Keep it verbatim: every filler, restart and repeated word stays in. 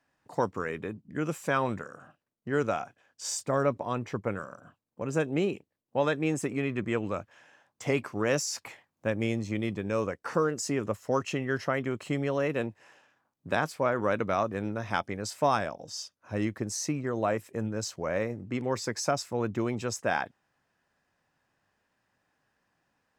Incorporated, you're the founder. You're the startup entrepreneur. What does that mean? Well, that means that you need to be able to take risk. That means you need to know the currency of the fortune you're trying to accumulate. And that's why I write about in the Happiness Files, how you can see your life in this way, be more successful at doing just that.